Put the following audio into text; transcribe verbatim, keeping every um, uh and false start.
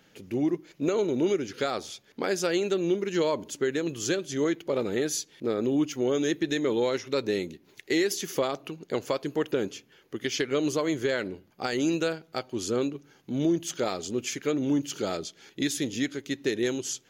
duro, não no número de casos, mas ainda no número de óbitos. Perdemos duzentos e oito paranaenses no último ano epidemiológico da dengue. Este fato é um fato importante, porque chegamos ao inverno ainda acusando muitos casos, notificando muitos casos. Isso indica que teremos